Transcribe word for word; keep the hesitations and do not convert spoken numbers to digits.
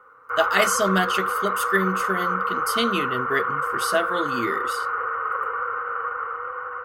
The isometric flip-screen trend continued in Britain for several years.